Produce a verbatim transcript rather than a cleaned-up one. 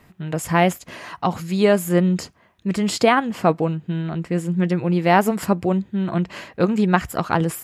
Das heißt, auch wir sind mit den Sternen verbunden und wir sind mit dem Universum verbunden und irgendwie macht's auch alles